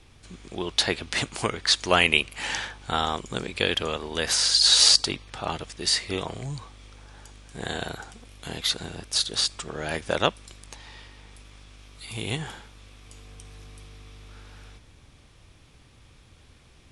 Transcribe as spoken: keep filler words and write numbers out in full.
will take a bit more explaining. Um, let me go to a less steep part of this hill. Uh, actually, let's just drag that up here.